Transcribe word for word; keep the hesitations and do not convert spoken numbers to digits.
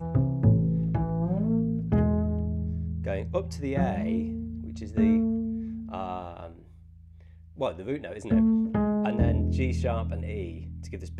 going up to the A, which is the um, well, the root note, isn't it? And then G sharp and E to give this